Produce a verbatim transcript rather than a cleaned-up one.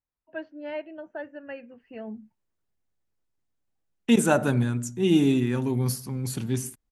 poupas dinheiro e não sais a meio do filme. Exatamente. E alugam-se um serviço